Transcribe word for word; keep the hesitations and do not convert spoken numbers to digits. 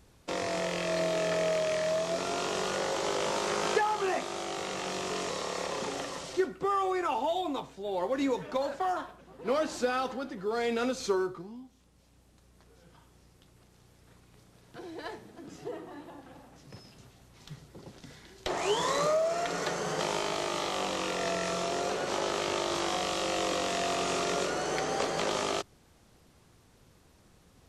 Dominic! You're burrowing a hole in the floor. What are you, a gopher? North-south with the grain on a circle.